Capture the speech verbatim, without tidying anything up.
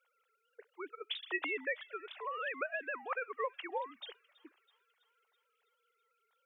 with obsidian next to the slime, and then whatever block you want.